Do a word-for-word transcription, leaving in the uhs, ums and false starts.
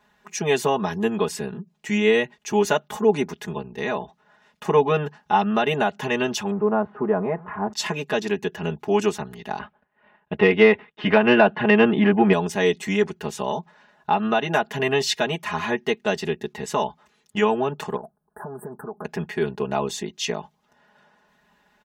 중에서 맞는 것은 뒤에 조사 토록이 붙은 건데요. 토록은 앞말이 나타내는 정도나 수량의 다 차기까지를 뜻하는 보조사입니다. 대개 기간을 나타내는 일부 명사의 뒤에 붙어서 앞말이 나타내는 시간이 다할 때까지를 뜻해서 영원토록, 평생토록 같은 표현도 나올 수 있죠.